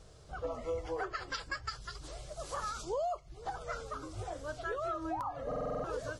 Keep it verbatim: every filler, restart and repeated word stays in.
Вот так и вы.